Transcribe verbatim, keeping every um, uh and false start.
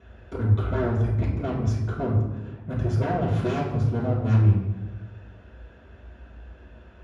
to employ the diplomacy code, and his only friend was Leonard Manning.